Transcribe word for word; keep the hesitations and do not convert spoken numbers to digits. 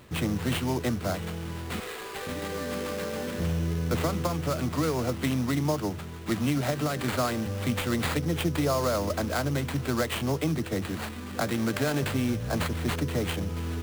Visual impact. The front bumper and grille have been remodeled, with new headlight design featuring signature D R L and animated directional indicators, adding modernity and sophistication.